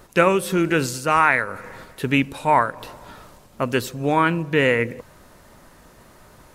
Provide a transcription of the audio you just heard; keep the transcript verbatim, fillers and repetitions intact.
those who desire to be part of this one big